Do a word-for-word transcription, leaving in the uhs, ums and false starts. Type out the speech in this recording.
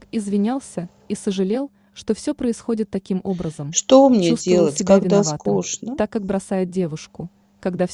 извинялся и сожалел, что все происходит таким образом. Что мне Чувствовал делать, себя когда виноватым, скучно? Так как бросает девушку, когда